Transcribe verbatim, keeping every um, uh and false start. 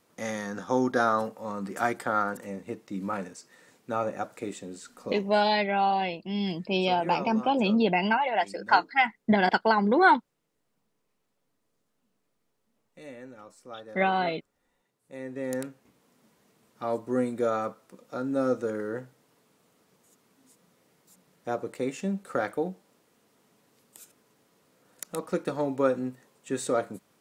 and hold down on the icon and hit the minus. Now the application is closed. Tuyệt vời rồi. Ừ, thì so uh, bạn cam kết những gì bạn nói đều là sự thật ha, đều là thật lòng đúng không? And I'll slide that rồi. Over. And then I'll bring up another application, Crackle. I'll click the home button just so I can